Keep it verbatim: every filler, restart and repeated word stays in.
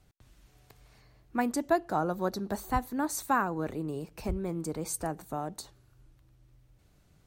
Mae'n debygol o fod yn bythefnos fawr i ni cyn mynd i'r Eisteddfod.